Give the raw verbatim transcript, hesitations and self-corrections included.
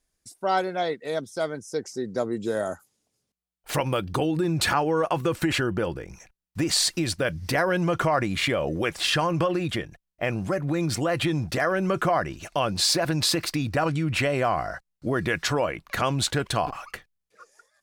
It's Friday night, A M seven sixty W J R. From the Golden Tower of the Fisher Building, this is the Darren McCarty Show with Sean Baligian and Red Wings legend Darren McCarty on seven sixty W J R, where Detroit comes to talk.